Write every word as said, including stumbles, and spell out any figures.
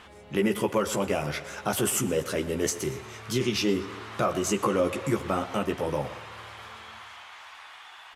Les métropoles s'engagent à se soumettre à une M S T, dirigée par des écologues urbains indépendants.